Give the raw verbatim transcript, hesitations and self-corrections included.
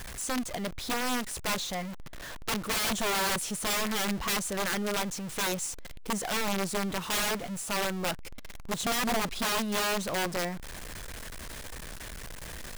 absent and appealing expression, but gradually, as he saw her impassive and unrelenting face, his own resumed a hard and sullen look, which made him appear years older.